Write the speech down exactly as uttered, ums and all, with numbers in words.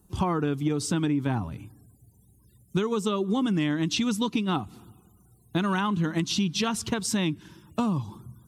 part of Yosemite Valley. There was a woman there, and she was looking up and around her, and she just kept saying, "Oh,